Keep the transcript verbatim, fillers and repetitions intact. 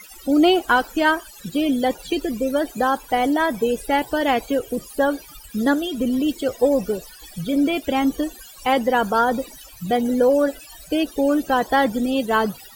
उ'नें आखेआ जे लच्छित दिवस दा पैह्‌ला देसै भरै च उत्सव नमीं दिल्ली च होग, जिंदे परैंत्त हैदराबाद, बैंगलोर ते कोलकाता जनेह् राज्य